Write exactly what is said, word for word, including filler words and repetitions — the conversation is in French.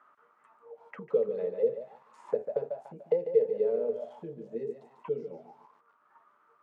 Tout comme la lettre, sa partie inférieure subsiste toujours.